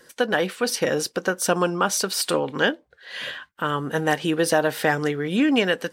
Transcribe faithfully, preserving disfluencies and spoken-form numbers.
the knife was his, but that someone must have stolen it, um, and that he was at a family reunion at the